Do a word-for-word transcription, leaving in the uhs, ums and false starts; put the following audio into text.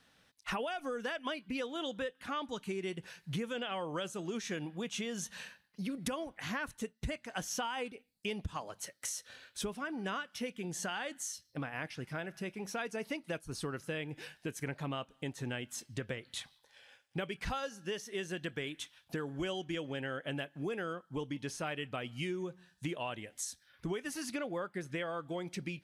However, that might be a little bit complicated given our resolution, which is you don't have to pick a side in politics. So if I'm not taking sides, am I actually kind of taking sides? I think that's the sort of thing that's going to come up in tonight's debate. Now, because this is a debate, there will be a winner, and that winner will be decided by you, the audience. The way this is going to work is there are going to be